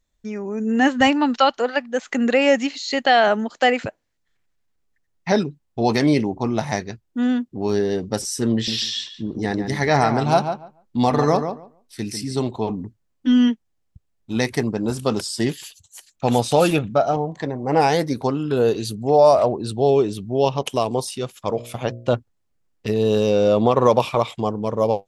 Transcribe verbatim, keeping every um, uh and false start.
والناس دايما بتقعد تقول لك ده اسكندرية دي في الشتاء مختلفة. حلو، هو جميل وكل حاجة. امم. وبس مش يعني دي حاجة هعملها مرة في السيزون كله. امم. لكن بالنسبة للصيف فمصايف بقى، ممكن ان انا عادي كل اسبوع او اسبوع واسبوع هطلع مصيف، هروح في حتة. آه، مرة بحر احمر، مرة